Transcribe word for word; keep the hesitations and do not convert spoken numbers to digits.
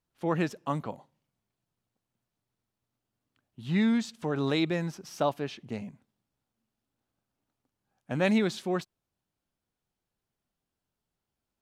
for his uncle, used for Laban's selfish gain. And then he was forced